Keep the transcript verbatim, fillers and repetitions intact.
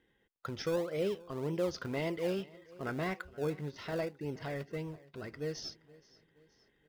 Control A on Windows, Command A on a Mac, or you can just highlight the entire thing like this.